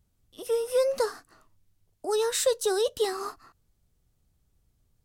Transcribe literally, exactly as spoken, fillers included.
晕晕的，我要睡久一点哦。